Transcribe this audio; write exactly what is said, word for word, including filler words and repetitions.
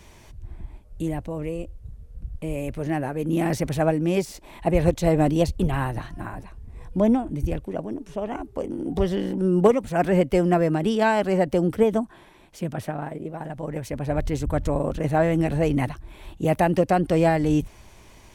Y la pobre, eh, pues nada, venía, se pasaba el mes, había ocho Ave Marías y nada, nada. Bueno, decía el cura, bueno, pues ahora, pues, pues bueno, pues ahora récete una Ave María, rézate un credo. Se pasaba, iba la pobre, se pasaba tres o cuatro, rezaba, venga, rezaba y nada. Y a tanto, tanto ya le